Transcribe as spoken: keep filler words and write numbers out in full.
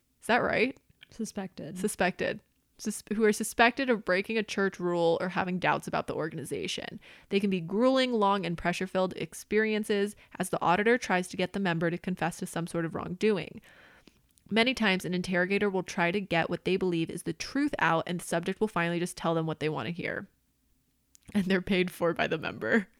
Is that right? Suspected. Suspected. Sus- who are suspected of breaking a church rule or having doubts about the organization. They can be grueling, long, and pressure-filled experiences as the auditor tries to get the member to confess to some sort of wrongdoing. Many times, an interrogator will try to get what they believe is the truth out, and the subject will finally just tell them what they want to hear. And they're paid for by the member.